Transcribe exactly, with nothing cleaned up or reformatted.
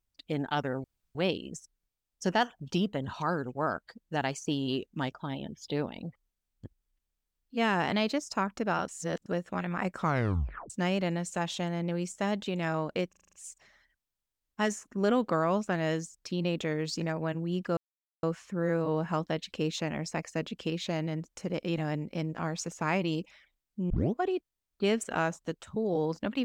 in other ways. So that's deep and hard work that I see my clients doing. Yeah. And I just talked about this with one of my clients tonight in a session. And we said, you know, it's as little girls and as teenagers, you know, when we go through health education or sex education and today, you know, in, in our society, nobody gives us the tools. Nobody